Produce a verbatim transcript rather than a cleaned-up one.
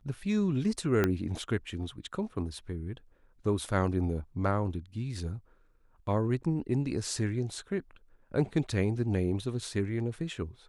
The few literary inscriptions which come from this period, those found in the mound at Giza, are written in the Assyrian script and contain the names of Assyrian officials.